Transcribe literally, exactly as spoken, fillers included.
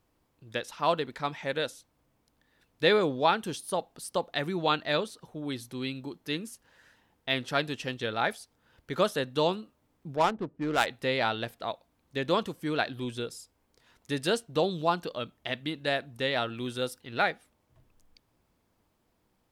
That's how they become haters. They will want to stop stop everyone else who is doing good things and trying to change their lives, because they don't want to feel like they are left out. They don't want to feel like losers. They just don't want to admit that they are losers in life.